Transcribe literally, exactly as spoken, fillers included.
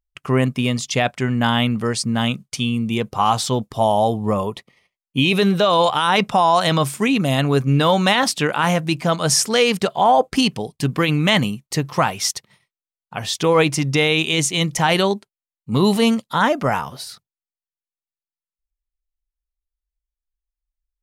Corinthians chapter nine, verse nineteen, the Apostle Paul wrote, "Even though I, Paul, am a free man with no master, I have become a slave to all people to bring many to Christ." Our story today is entitled, Moving Eyebrows.